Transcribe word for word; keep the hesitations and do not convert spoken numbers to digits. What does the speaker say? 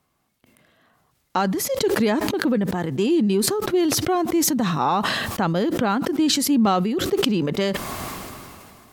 අද සිට ක්‍රියාත්මක වන පරිදි නිව් සවුත් වේල්ස් ප්‍රාන්තය සඳහා තම ප්‍රාන්ත දේශ සීමා විවෘත කිරීමට